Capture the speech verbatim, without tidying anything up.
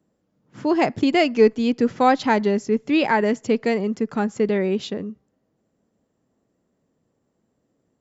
Foo had pleaded guilty to four charges with three others taken into consideration